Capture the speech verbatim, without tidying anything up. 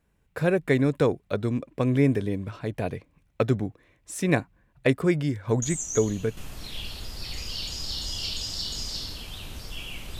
ꯈꯔ ꯀꯩꯅꯣ ꯇꯧ ꯑꯗꯨꯝ ꯄꯪꯂꯦꯟꯗ ꯂꯦꯟꯕ ꯍꯥꯏꯇꯥꯔꯦ ꯑꯗꯨꯕꯨ ꯁꯤꯅ ꯑꯩꯈꯣꯏꯒꯤ ꯍꯧꯖꯤꯛ ꯇꯧꯔꯤꯕ